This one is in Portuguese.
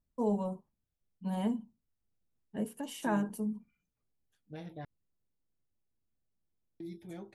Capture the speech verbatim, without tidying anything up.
Boa, né? Aí fica Sim, chato. verdade. Acredito eu